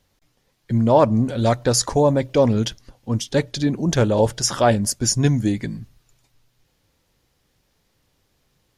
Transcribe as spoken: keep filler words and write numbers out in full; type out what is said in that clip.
Im Norden lag das Corps Macdonald und deckte den Unterlauf des Rheins bis Nimwegen.